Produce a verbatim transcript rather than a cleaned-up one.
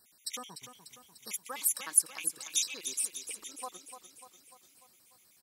strong, strong, strong, stress cancel activities.